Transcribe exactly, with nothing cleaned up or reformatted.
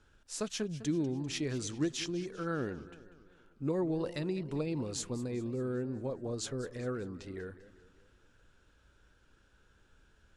Such a doom she has richly earned, nor will any blame us when they learn what was her errand here.